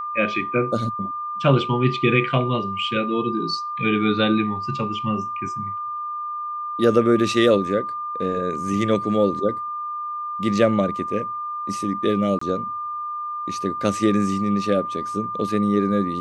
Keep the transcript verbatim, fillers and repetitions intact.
Gerçekten çalışmama hiç gerek kalmazmış ya, doğru diyorsun. Öyle bir özelliğim olsa çalışmazdım kesinlikle. Ya da böyle şey olacak. E, zihin okuma olacak. Gireceğim markete. İstediklerini alacaksın. İşte kasiyerin zihnini şey yapacaksın. O senin yerine ödeyecek.